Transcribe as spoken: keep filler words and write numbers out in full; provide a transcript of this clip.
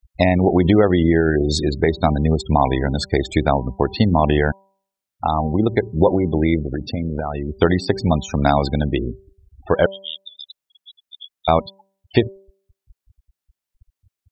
And what we do every year is, is based on the newest model year, in this case two thousand fourteen model year. Um, we look at what we believe the retained value thirty-six months from now is going to be for every, about fifty